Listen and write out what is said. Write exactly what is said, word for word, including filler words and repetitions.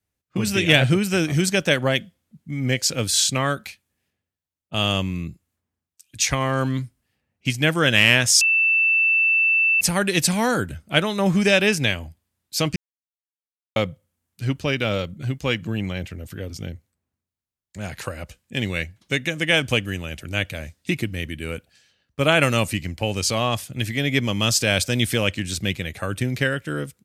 Who's the, the yeah? Who's the who's got that right mix of snark, um, charm? He's never an ass. It's hard. It's hard. I don't know who that is now. Some people uh, who played uh who played Green Lantern. I forgot his name. Ah, crap. Anyway, the the guy that played Green Lantern, that guy, he could maybe do it. But I don't know if you can pull this off. And if you're going to give him a mustache, then you feel like you're just making a cartoon character of